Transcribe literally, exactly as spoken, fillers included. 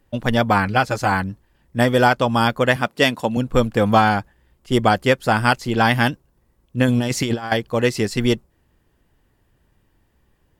โรงพยาบาลราชสารในเวลาต่อมาก็ได้รับแจ้งข้อมูลเพิ่มเติมว่าที่บาดเจ็บสาหัสสี่รายหั้นหนึ่งในสี่รายก็ได้เสียชีวิต